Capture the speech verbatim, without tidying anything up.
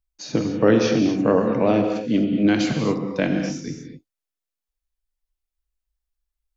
Celebration of our life in Nashville, Tennessee.